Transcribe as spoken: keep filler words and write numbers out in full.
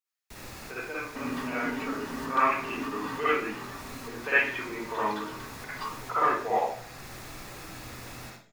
The seventh character, groundkeeper, really, is actually from Kirkwall.